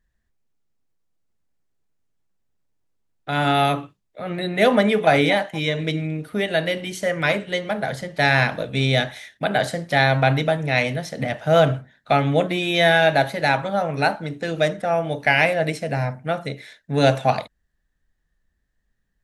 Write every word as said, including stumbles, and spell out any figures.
À, nếu mà như vậy á, thì mình khuyên là nên đi xe máy lên bán đảo Sơn Trà, bởi vì à, bán đảo Sơn Trà bạn đi ban ngày nó sẽ đẹp hơn. Còn muốn đi à, đạp xe đạp đúng không, lát mình tư vấn cho một cái là đi xe đạp, nó thì vừa thoải